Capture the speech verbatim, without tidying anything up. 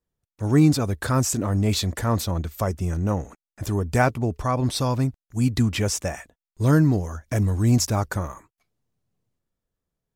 Marines are the constant our nation counts on to fight the unknown. And through adaptable problem solving, we do just that. Learn more at marines dot com.